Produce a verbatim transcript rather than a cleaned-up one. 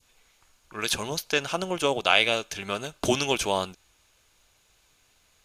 원래 젊었을 때는 하는 걸 좋아하고 나이가 들면은 보는 걸 좋아하는데